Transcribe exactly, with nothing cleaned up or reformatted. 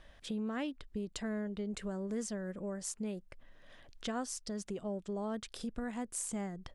She might be turned into a lizard or a snake, just as the old lodge keeper had said.